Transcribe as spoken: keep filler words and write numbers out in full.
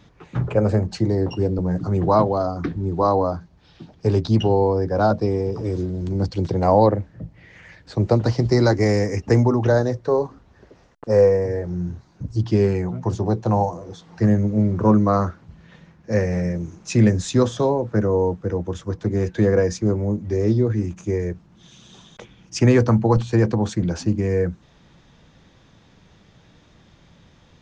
quedándose en Chile, cuidándome a mi guagua, mi guagua, el equipo de karate, el, nuestro entrenador. Son tanta gente la que está involucrada en esto eh, y que, por supuesto, no tienen un rol más eh, silencioso, pero, pero por supuesto que estoy agradecido de, muy, de ellos y que sin ellos tampoco esto sería esto posible. Así que